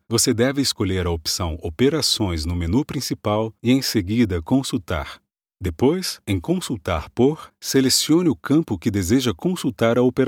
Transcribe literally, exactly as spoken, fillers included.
Você deve escolher a opção Operações no menu principal e em seguida Consultar. Depois, em Consultar por, selecione o campo que deseja consultar a operação.